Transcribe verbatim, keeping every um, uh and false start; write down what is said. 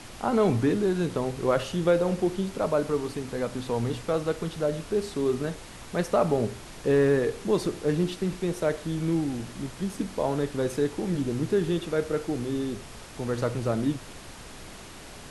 Ah, não, beleza então. Eu acho que vai dar um pouquinho de trabalho para você entregar pessoalmente por causa da quantidade de pessoas, né? Mas tá bom. É, moço, a gente tem que pensar aqui no, no principal, né? Que vai ser a comida. Muita gente vai para comer, conversar com os amigos.